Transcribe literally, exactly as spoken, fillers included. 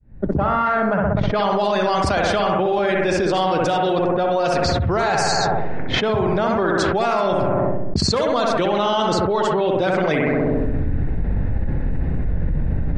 Time, Sean Wally alongside Sean Boyd. This is On the Double with the Double S Express, show number twelve. So much going on in the sports world, definitely